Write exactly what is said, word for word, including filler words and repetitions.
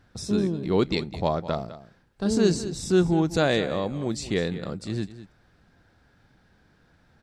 是有点夸大，嗯、但是似乎在呃目前呃，即使